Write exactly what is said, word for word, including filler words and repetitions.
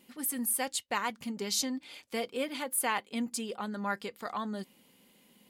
It was in such bad condition that it had sat empty on the market for almost